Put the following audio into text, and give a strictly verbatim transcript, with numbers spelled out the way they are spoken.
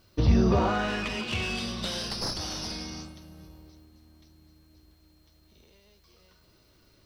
You are the